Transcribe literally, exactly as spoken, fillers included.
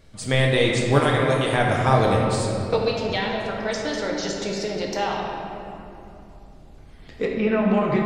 It's mandates. We're not going to let you have the holidays. But we can gather for Christmas, or it's just too soon to tell? You know, Morgan,